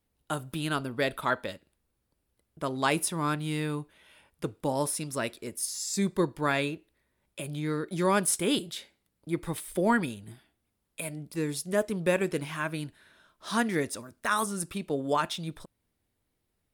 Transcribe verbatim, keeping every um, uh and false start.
of being on the red carpet. The lights are on you. The ball seems like it's super bright and you're you're on stage. You're performing. And there's nothing better than having hundreds or thousands of people watching you play.